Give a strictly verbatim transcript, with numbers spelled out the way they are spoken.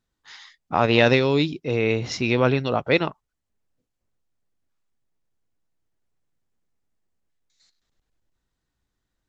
A día de hoy eh, sigue valiendo la pena.